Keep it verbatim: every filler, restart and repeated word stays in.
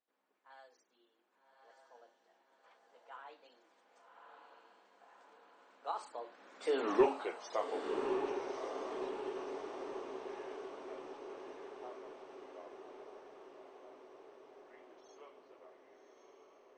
as the, let's call it, uh, the guiding uh, gospel to look at some of the